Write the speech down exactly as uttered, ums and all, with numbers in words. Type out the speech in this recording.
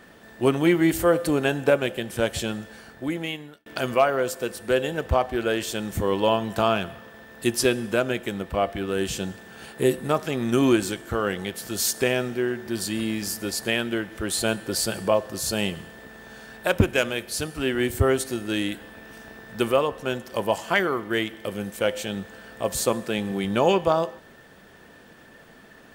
When we refer to an endemic infection, we mean a virus that's been in a population for a long time. It's endemic in the population. It, nothing new is occurring. It's the standard disease, the standard percent, the, about the same. Epidemic simply refers to the development of a higher rate of infection of something we know about